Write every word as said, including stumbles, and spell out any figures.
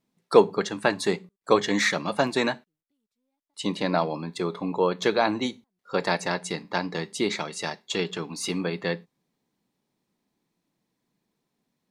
构不构成犯罪，构成什么犯罪呢？今天呢，我们就通过这个案例和大家简单的介绍一下这种行为的